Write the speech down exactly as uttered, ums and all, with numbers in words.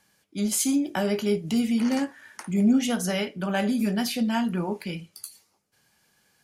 Il signe avec les Devils du New Jersey dans la Ligue nationale de hockey.